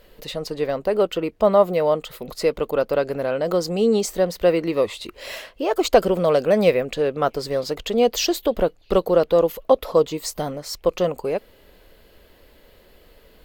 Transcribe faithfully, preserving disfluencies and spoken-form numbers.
dwa tysiące dziewiątego, czyli ponownie łączy funkcję prokuratora generalnego z ministrem sprawiedliwości. I jakoś tak równolegle, nie wiem, czy ma to związek, czy nie, trzystu pro- prokuratorów odchodzi w stan spoczynku. Jak